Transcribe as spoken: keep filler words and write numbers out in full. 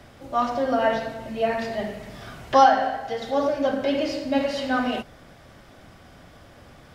lost their lives in the accident. But this wasn't the biggest mega tsunami